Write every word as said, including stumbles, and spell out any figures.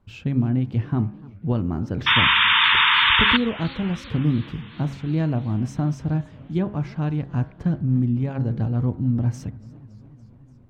ښې ماڼۍ کې هم ولمانځل شوه. په تېرو اتلس کلونو کې استرالیا له افغانستان سره یو اعشاریه اته میلیارده ډالرو مرسته